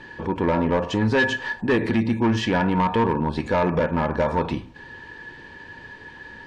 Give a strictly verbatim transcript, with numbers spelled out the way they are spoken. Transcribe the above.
începutul anilor cincizeci de criticul și animatorul muzical Bernard Gavotti.